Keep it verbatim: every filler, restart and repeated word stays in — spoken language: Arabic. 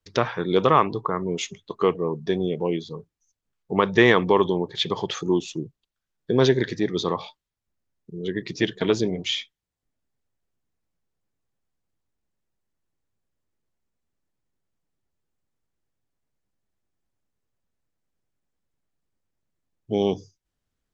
مرتاح، الإدارة عندكم يا عم مش مستقرة والدنيا بايظة، وماديا برضه ما كانش بياخد فلوس، و... في مشاكل كتير بصراحة، مشاكل كتير كان لازم يمشي. مم.